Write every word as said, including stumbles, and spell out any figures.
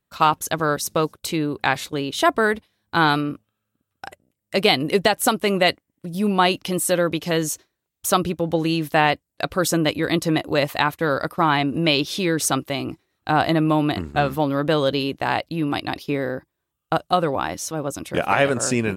cops ever spoke to Ashley Shepard. Um, again, that's something that you might consider because some people believe that a person that you're intimate with after a crime may hear something uh, in a moment mm-hmm. of vulnerability that you might not hear uh, otherwise. So I wasn't sure. Yeah, I haven't ever... seen an